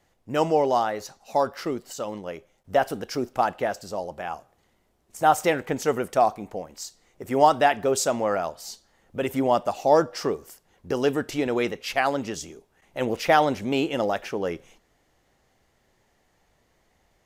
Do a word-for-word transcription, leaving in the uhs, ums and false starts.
No more lies, hard truths only. That's what the Truth Podcast is all about. It's not standard conservative talking points. If you want that, go somewhere else. But if you want the hard truth delivered to you in a way that challenges you and will challenge me intellectually,